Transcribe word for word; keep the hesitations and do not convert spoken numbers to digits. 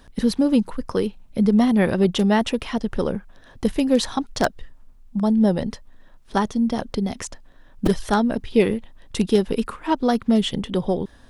It was moving quickly, in the manner of a geometric caterpillar, the fingers humped up one moment, flattened out the next. The thumb appeared to give a crab-like motion to the whole.